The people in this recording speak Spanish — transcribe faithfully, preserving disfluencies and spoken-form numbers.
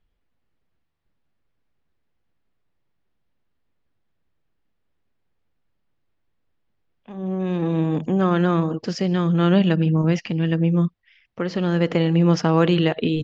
Mm, no, no, entonces no, no, no es lo mismo, ¿ves que no es lo mismo? Por eso no debe tener el mismo sabor y, la, y